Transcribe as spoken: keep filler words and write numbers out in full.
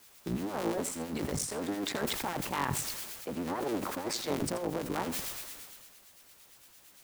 You are listening to the Sojourn Church Podcast. If you have any questions or would like